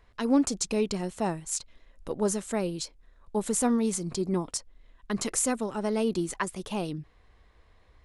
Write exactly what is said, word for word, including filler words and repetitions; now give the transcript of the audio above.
I wanted to go to her first, but was afraid, or for some reason did not, and took several other ladies as they came.